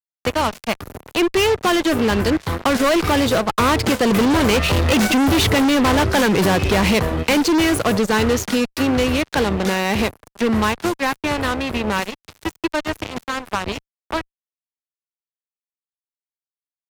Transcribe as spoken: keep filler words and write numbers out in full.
Imperial college of London और royal college of art के तलबे इल्मों ने एक जुम्बिश करने वाला कलम इजाद किया है। इंजीनियर्स और डिजाइनर्स की टीम ने ये कलम बनाया है जो माइक्रोग्राफिया नामी बीमारी जिसकी वजह से इंसान बारीक